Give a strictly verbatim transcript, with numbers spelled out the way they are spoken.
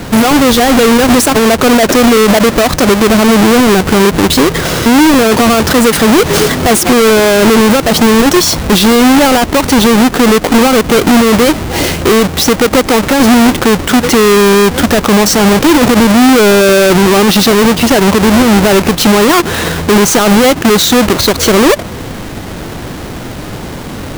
Non, déjà, il y a une heure de ça, on a colmaté les bas des portes avec des draps mouillés, on a plein les pompiers. Nous, on est encore très effrayés parce que euh, le niveau n'a pas fini de monter. J'ai ouvert la porte et j'ai vu que le couloir était inondé. Et c'est peut-être en quinze minutes que tout, est, tout a commencé à monter. Donc au début, euh, bon, j'ai jamais vécu ça, donc au début on y va avec les petits moyens, les serviettes, le seau pour sortir l'eau.